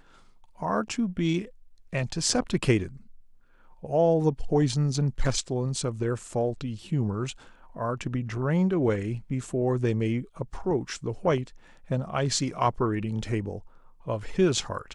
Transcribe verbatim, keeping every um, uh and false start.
are to be antisepticated. All the poisons and pestilence of their faulty humors are to be drained away before they may approach the white and icy operating table of his heart.